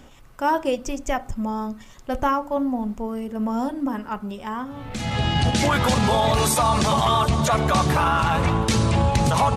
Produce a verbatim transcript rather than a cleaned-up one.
có cái chi chập mong là tao con mồn bồi là mớn bàn ọt nhị áo